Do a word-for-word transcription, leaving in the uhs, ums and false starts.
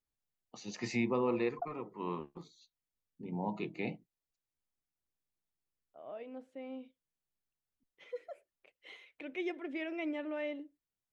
O sea, es que sí va a doler, pero pues, ni modo que qué. Ay, no sé. Creo que yo prefiero engañarlo a él.